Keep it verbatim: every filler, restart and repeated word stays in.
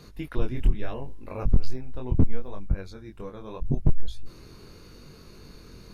L'article editorial representa l'opinió de l'empresa editora de la publicació.